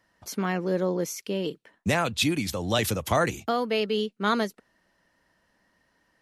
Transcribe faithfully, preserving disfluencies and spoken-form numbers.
It's my little escape. Now Judy's the life of the party. Oh, baby, Mama's...